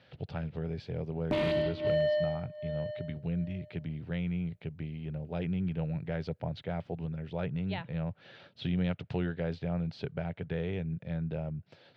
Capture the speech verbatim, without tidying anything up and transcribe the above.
times where they say, oh, the weather's going to be this way, and it's not. You know, it could be windy, it could be raining, it could be, you know, lightning. You don't want guys up on scaffold when there's lightning. Yeah. You know, so you may have to pull your guys down and sit back a day and and um,